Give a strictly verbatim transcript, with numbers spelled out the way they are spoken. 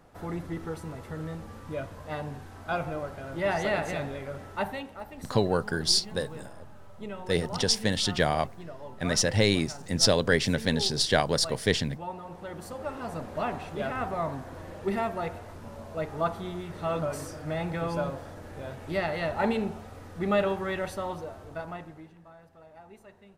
forty-three person like tournament. Yeah. And out of nowhere kind of. Yeah, yeah, yeah. San Diego. I think I think coworkers that uh, you know, they had just finished a job, and they said, "Hey, in celebration to finish this job, let's go fishing." Well-known player, but SoCal has a bunch. We yeah. have um, we have like, like Lucky, Hugs, Hugs Mango. Yourself. Yeah. Yeah, yeah. I mean, we might overrate ourselves. That might be region bias, but I, at least I think